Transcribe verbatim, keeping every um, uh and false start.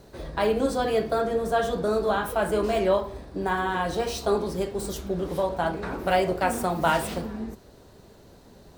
aí nos orientando e nos ajudando a fazer o melhor na gestão dos recursos públicos voltados para a educação básica.